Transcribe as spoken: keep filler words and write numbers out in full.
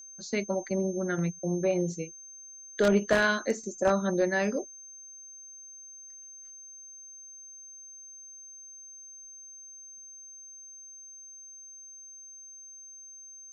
no sé, como que ninguna me convence. ¿Tú ahorita estás trabajando en algo?